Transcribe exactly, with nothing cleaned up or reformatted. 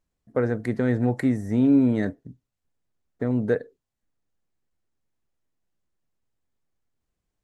Por exemplo, que tem uma smokezinha, tem um. de-